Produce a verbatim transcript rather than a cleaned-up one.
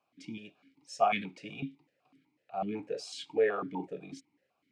t sine of t uh, with the square of both of these.